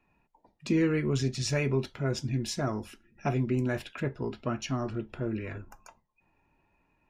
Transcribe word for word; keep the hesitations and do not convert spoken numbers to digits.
Dury was a disabled person himself, having been left crippled by childhood polio.